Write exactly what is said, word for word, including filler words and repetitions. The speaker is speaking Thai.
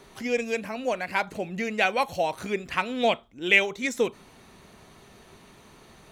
คืนเงินทั้งหมดนะครับผมยืนยันว่าขอคืนทั้งหมดเร็วที่สุด